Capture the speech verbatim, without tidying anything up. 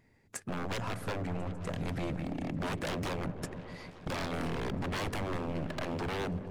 الموبايل حرفيا بيموت، يعني بي بي بيتقل جامد، يعني بداية من اندرويد